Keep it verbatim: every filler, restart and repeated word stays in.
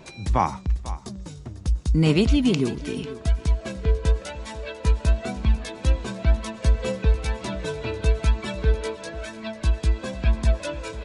dva. Nevidljivi ljudi.